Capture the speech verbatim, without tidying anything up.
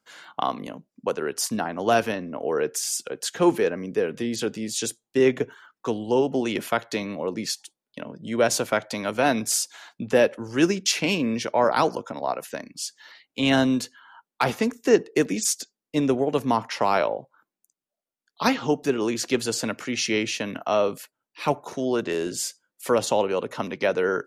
Um, you know, whether it's nine eleven or it's it's COVID. I mean, there these are these just big globally affecting, or at least you know, U S affecting events that really change our outlook on a lot of things. And I think that at least in the world of mock trial, I hope that it at least gives us an appreciation of how cool it is for us all to be able to come together